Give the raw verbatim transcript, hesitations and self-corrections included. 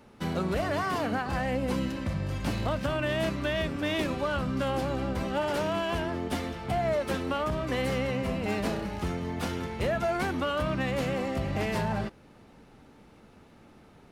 When I write, oh, don't it make me wonder every morning, every morning.